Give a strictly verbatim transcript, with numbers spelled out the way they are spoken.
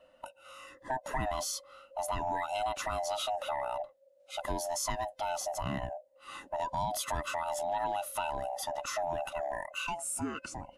Her premise is that we're in a transition period. She calls the seventh day since Adam, where the old structure is literally failing so the true one can emerge. Exactly.